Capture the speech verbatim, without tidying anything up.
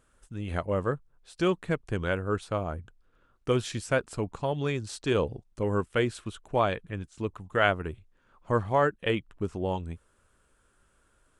He, however, still kept him at her side, though she sat so calmly and still, though her face was quiet in its look of gravity. Her heart ached with longing.